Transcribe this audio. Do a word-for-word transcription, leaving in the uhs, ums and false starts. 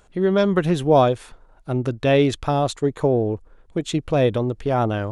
He remembered his wife, and the days past recall which he played on the piano.